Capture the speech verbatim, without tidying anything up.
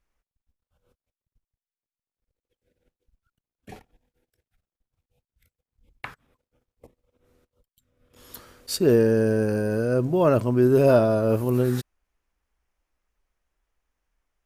Sì, è buona come idea.